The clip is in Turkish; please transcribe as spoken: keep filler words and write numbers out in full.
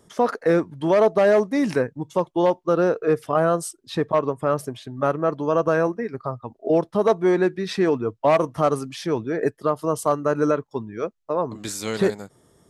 mutfak e, duvara dayalı değil de mutfak dolapları e, fayans şey pardon fayans demiştim. Mermer duvara dayalı değil de kankam. Ortada böyle bir şey oluyor. Bar tarzı bir şey oluyor. Etrafına sandalyeler konuyor. Tamam mı? Bizde öyle Şey, aynen.